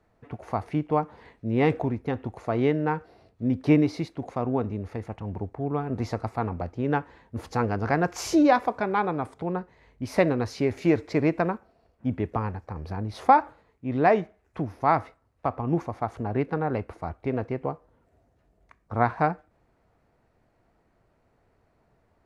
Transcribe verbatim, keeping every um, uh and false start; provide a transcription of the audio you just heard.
toko fahafito a, ny un Corinthiens toko fahenina, ny Genesis toko faharoa andiny faefatra amby roapolo, ny resaka fanambadiana, ny fitsanganjakana tsy afaka nanana fotoana isainana sy fieritseretana ibebahana tamin'izany izy fa ilay tovavy mpampanofa fafinaretana ilay mpivaritena teto a raha